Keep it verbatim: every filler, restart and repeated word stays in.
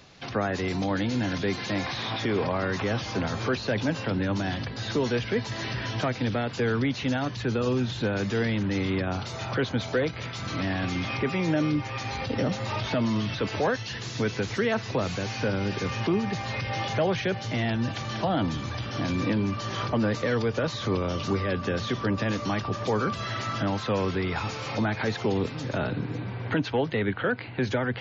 Friday morning, and a big thanks to our guests in our first segment from the Omak School District, talking about their reaching out to those uh, during the uh, Christmas break and giving them, you know, some support with the three F Club. That's uh, the food, fellowship, and fun. And in on the air with us, uh, we had uh, Superintendent Michael Porter and also the Omak High School uh, principal, David Kirk, his daughter